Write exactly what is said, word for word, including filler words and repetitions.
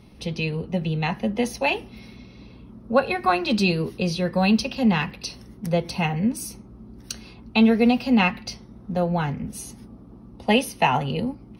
to do the V method this way. What you're going to do is you're going to connect the tens and you're going to connect the ones. Place value